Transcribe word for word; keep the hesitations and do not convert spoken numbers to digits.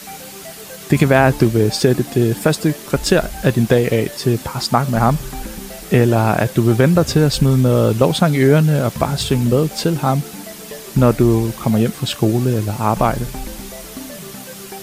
Det kan være, at du vil sætte det første kvarter af din dag af til bare snak med ham, eller at du vil vente dig til at smide noget lovsang i ørerne og bare synge med til ham, når du kommer hjem fra skole eller arbejde.